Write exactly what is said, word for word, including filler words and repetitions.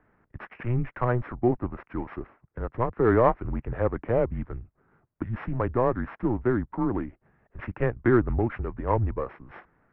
It's changed times for both of us, Joseph, and it's not very often we can have a cab even. But you see, my daughter is still very poorly, and she can't bear the motion of the omnibuses.